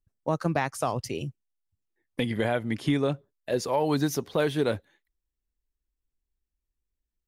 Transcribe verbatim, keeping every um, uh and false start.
Welcome back, Salty. Thank you for having me, Keela. As always, it's a pleasure to